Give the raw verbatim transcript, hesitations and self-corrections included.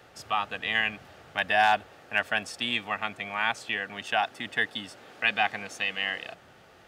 spot that Aaron, my dad, and our friend Steve were hunting last year, and we shot two turkeys right back in the same area.